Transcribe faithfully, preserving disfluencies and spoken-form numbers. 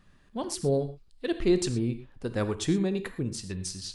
Once more, it appeared to me that there were too many coincidences.